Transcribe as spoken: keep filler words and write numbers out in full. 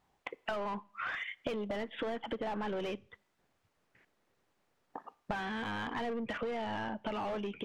اه البنات الصغيرة تحب تلعب مع الولاد، فأنا بنت أخويا طلعوا لي